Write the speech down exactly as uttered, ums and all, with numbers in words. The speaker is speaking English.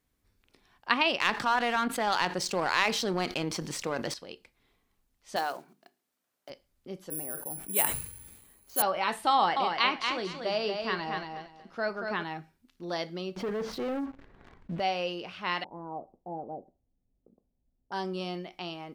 Hey, I caught it on sale at the store. I actually went into the store this week. So, it, it's a miracle. Yeah. So, I saw it. Oh, it actually, actually, they, they kind of, Kroger, Kroger kind of led me to the stew. They had out, uh, like, onion and